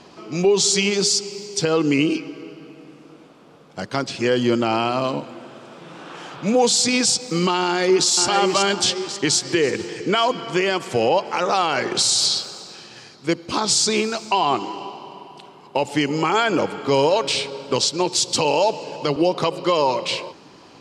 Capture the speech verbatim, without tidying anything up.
Moses, tell me. I can't hear you now. Moses, my servant, is dead. Now therefore arise. The passing on of a man of God does not stop the work of God.